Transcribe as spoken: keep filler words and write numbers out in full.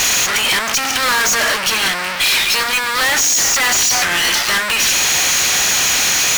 the empty plaza again, feeling less desperate than before.